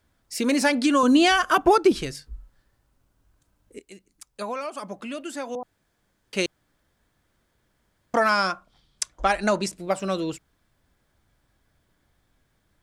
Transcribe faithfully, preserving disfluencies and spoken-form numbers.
Σημαίνει σαν κοινωνία απότυχες. Εγώ λέω, αποκλείω τους εγώ. Και να, να πεις που πάσουν να τους